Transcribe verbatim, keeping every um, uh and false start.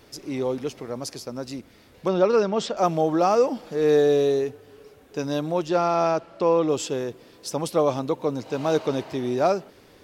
Y hoy los programas que están allí. Bueno, ya lo tenemos amoblado, eh, tenemos ya todos los, eh, estamos trabajando con el tema de conectividad.